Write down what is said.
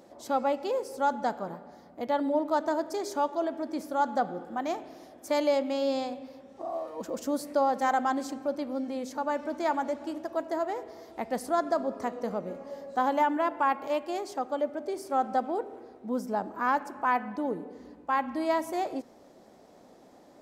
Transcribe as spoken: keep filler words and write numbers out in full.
সবাইকে শ্রদ্ধা করা। এটার মূল কথা হচ্ছে সকলের প্রতি শ্রদ্ধাবোধ, মানে ছেলে মেয়ে সুস্থ যারা মানসিক প্রতিবন্ধী সবার প্রতি আমাদের কী করতে হবে, একটা শ্রদ্ধাবোধ থাকতে হবে। তাহলে আমরা পার্ট একে সকলের প্রতি শ্রদ্ধাবোধ বুঝলাম। আজ পার্ট দুই পার্ট দুই আছে